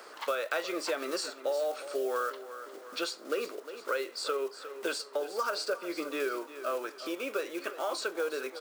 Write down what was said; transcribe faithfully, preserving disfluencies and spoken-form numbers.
But as you can see, I mean, this is all for just labels, right? So there's a lot of stuff you can do uh, with Kiwi, but you can also go to the